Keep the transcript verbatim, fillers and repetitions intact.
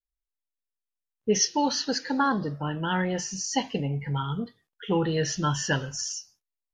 This force was commanded by Marius' second-in-command, Claudius Marcellus.